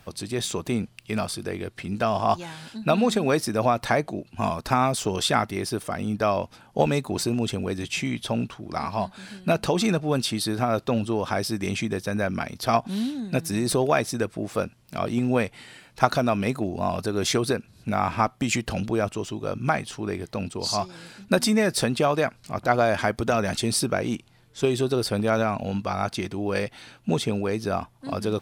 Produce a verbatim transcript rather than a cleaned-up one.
我直接锁定严老师的一个频道哈。Yeah, 那目前为止的话，台股哈它所下跌是反映到欧美股市目前为止区域冲突啦哈。Mm-hmm. 那投信的部分其实它的动作还是连续的站在买超， mm-hmm. 那只是说外资的部分啊，因为他看到美股啊这个修正，那他必须同步要做出个卖出的一个动作哈。那今天的成交量啊大概还不到两千四百亿。所以说这个成交量我们把它解读为目前为止啊，啊这个